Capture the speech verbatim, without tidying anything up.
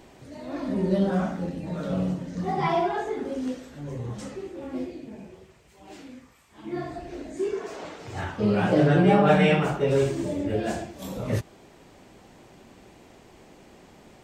Nanti apa yang mas